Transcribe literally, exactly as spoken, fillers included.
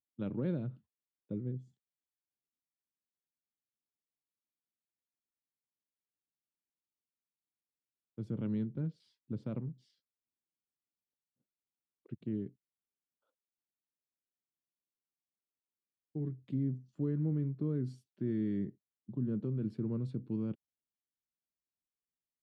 La rueda, tal vez. Las herramientas, las armas. Porque, porque fue el momento este, culminante donde el ser humano se pudo dar